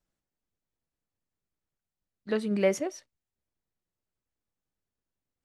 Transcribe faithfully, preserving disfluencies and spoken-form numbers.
¿Los ingleses?